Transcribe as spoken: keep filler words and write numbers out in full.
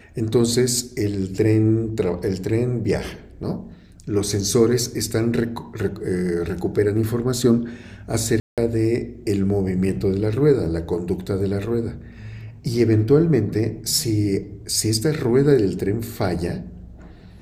Entonces el tren, el tren viaja, ¿no? Los sensores están, recu eh, recuperan información acerca del movimiento de la rueda, la conducta de la rueda. Y eventualmente, si, si esta rueda del tren falla,